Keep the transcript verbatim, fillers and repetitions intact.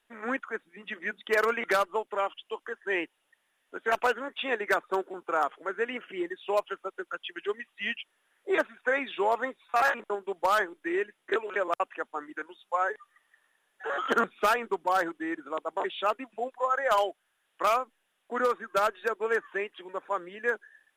muito com esses indivíduos que eram ligados ao tráfico de entorpecentes. Esse rapaz não tinha ligação com o tráfico, mas ele, enfim, ele sofre essa tentativa de homicídio. E esses três jovens saem então do bairro deles, pelo relato que a família nos faz, saem do bairro deles lá da Baixada e vão para o Areal. Para curiosidade de adolescente, segundo a família,